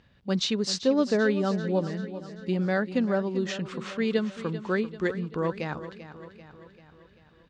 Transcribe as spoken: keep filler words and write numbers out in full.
When she was still a very young woman, the American Revolution for Freedom from Great Britain broke out.